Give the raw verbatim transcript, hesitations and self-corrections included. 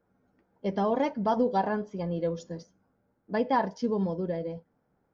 Eta horrek badu garrantzia nire ustez, baita artxibo modura ere.